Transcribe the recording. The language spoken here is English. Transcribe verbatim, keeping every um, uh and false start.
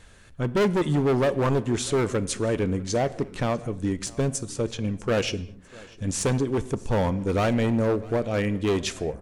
I beg that you will let one of your servants write an exact account of the expense of such an impression, and send it with the poem, that I may know what I engage for.